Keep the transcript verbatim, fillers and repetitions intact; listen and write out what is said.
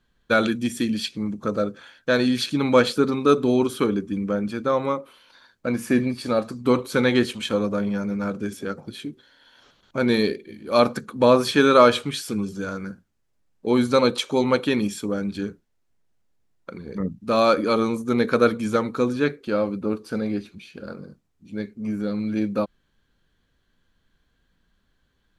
ilerlediyse ilişkinin bu kadar. Yani ilişkinin başlarında doğru söylediğin bence de ama hani senin için artık dört sene geçmiş aradan yani neredeyse yaklaşık. Hani artık bazı şeyleri aşmışsınız yani. O yüzden açık olmak en iyisi bence. Hani Evet. daha aranızda ne kadar gizem kalacak ki abi, dört sene geçmiş yani. Ne gizemli daha